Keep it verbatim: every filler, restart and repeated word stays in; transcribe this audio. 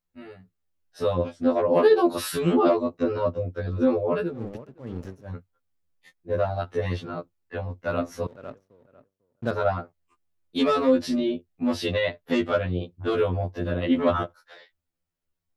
うん。そう。だからあれなんかすんごい上がってんなと思ったけど、でもあれでも、あれでも全然値段上がってねえしなって思ったら、そう。だから、今のうちに、もしね、ペイパルにドルを持ってたら、今、